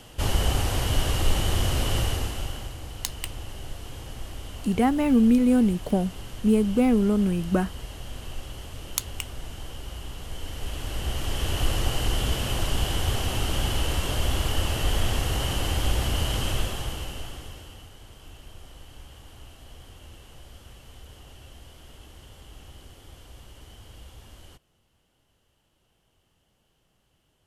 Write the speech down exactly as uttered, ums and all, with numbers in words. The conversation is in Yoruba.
Ìdá mẹ́rin mílíọ̀nù kan ní ẹgbẹ̀rún lọ́nà igba.